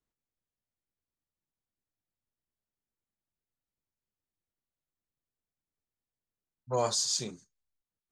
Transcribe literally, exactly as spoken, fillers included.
Nossa, sim.